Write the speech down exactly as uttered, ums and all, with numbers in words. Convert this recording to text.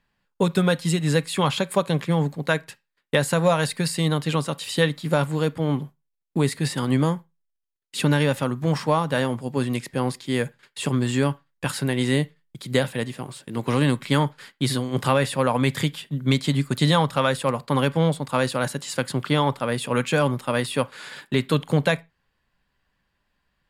automatiser des actions à chaque fois qu'un client vous contacte et à savoir est-ce que c'est une intelligence artificielle qui va vous répondre ou est-ce que c'est un humain. Si on arrive à faire le bon choix, derrière on propose une expérience qui est sur mesure, personnalisée et qui derrière fait la différence. Et donc aujourd'hui nos clients, ils ont, on travaille sur leurs métriques métier du quotidien, on travaille sur leur temps de réponse, on travaille sur la satisfaction client, on travaille sur le churn, on travaille sur les taux de contact.